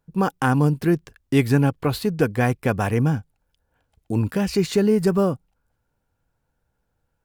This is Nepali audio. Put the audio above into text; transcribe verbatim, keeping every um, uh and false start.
मा आमन्त्रित एकजना प्रसिद्ध गायकका बारेमा उनका शिष्यले जब